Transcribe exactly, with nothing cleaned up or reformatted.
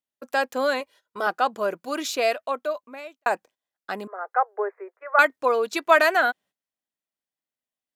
रावता थंय म्हाका भरपूर शॅर ऑटो मेळटात आनी म्हाका बसीची वाट पळोवची पडना.